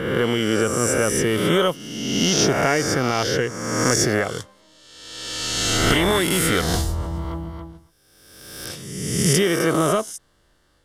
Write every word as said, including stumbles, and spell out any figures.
прямые трансляции эфиров, читайте наши материалы. Прямой эфир. девять лет назад